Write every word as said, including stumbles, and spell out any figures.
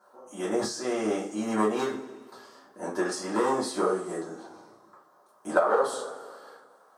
Y en ese ir y venir entre el silencio y, el, y la voz,